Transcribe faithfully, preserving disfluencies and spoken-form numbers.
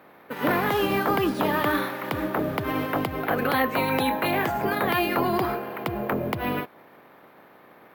Знаю я под гладью небесною